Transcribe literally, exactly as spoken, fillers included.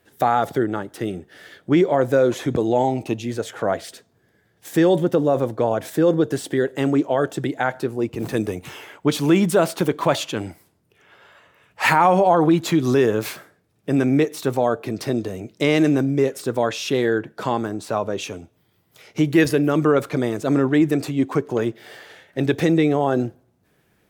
five through nineteen. We are those who belong to Jesus Christ, filled with the love of God, filled with the Spirit, and we are to be actively contending, which leads us to the question, how are we to live in the midst of our contending and in the midst of our shared common salvation? He gives a number of commands. I'm going to read them to you quickly, and depending on